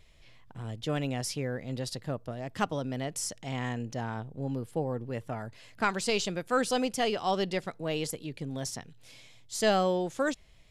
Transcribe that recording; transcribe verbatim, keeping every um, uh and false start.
uh, joining us here in just a couple, a couple of minutes, and uh, we'll move forward with our conversation. But first, let me tell you all the different ways that you can listen. So first,